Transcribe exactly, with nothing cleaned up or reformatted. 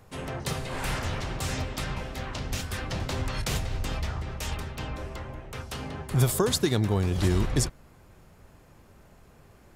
The first thing I'm going to do is